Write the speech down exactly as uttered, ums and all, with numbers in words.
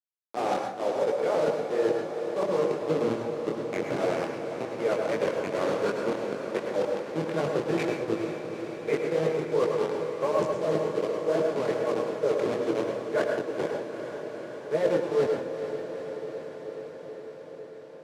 That is where